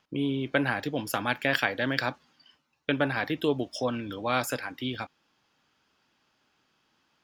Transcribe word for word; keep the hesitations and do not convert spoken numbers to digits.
มีปัญหาที่ผมสามารถแก้ไขได้ไหมครับเป็นปัญหาที่ตัวบุคคลหรือว่าสถานที่ครับ